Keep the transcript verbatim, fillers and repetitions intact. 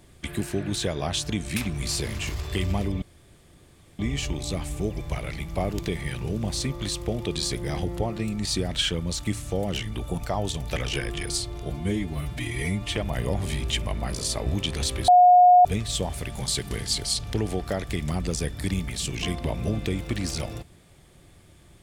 e que o fogo se alastre e vire um incêndio. Queimar o lixo, usar fogo para limpar o terreno ou uma simples ponta de cigarro podem iniciar chamas que fogem do que causam tragédias. O meio ambiente é a maior vítima, mas a saúde das pessoas também sofre consequências. Provocar queimadas é crime, sujeito a multa e prisão.